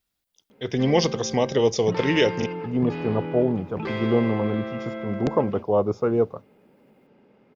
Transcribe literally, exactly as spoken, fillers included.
Это не может рассматриваться в отрыве от необходимости наполнить определенным аналитическим духом доклады Совета.